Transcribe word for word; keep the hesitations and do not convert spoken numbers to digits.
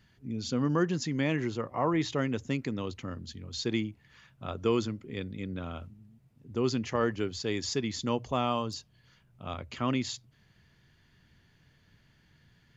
You know, some emergency managers are already starting to think in those terms. You know, city, uh, those in in, in uh, those in charge of, say, city snowplows, uh, county